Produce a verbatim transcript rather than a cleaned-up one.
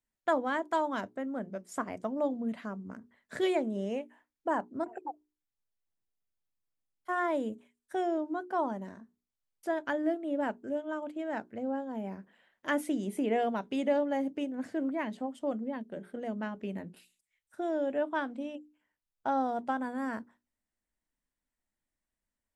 แต่ว่าตองอ่ะเป็นเหมือนแบบสายต้องลงมือทำอ่ะคืออย่างนี้แบบเมื่อก่อน ใช่คือเมื่อก่อนอะเจออันเรื่องนี้แบบเรื่องเล่าที่แบบเรียกว่าไงอะอ่ะสีสีเดิมอะปีเดิมเลยปีนั้นคือทุกอย่างโชคโชนทุกอย่างเกิดขึ้นเร็วมากปีนั้นคือด้วยความที่เออตอนนั้นอะ